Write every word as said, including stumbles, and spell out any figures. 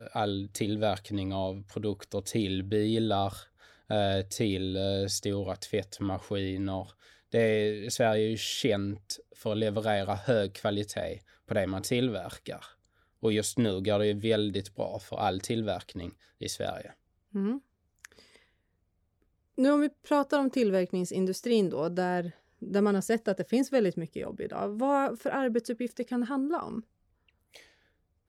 all tillverkning av produkter till bilar, eh, till eh, stora tvättmaskiner. Det är, Sverige är ju känt för att leverera hög kvalitet på det man tillverkar. Och just nu går det ju väldigt bra för all tillverkning i Sverige. Mm. Nu om vi pratar om tillverkningsindustrin då, där, där man har sett att det finns väldigt mycket jobb idag. Vad för arbetsuppgifter kan det handla om?